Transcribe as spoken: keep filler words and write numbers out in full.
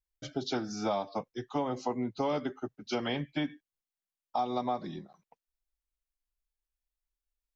specializzato e come fornitore di equipaggiamenti alla Marina.